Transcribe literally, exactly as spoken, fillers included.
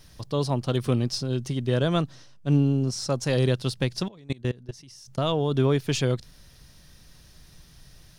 och sånt hade funnits tidigare, men, men så att säga i retrospekt så var ju ni det, det sista, och du har ju försökt